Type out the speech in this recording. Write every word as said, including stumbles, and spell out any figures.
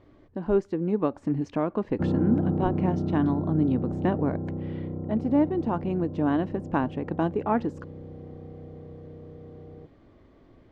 the host of New Books in Historical Fiction, a podcast channel on the New Books Network. And today I've been talking with Joanna Fitzpatrick about the artist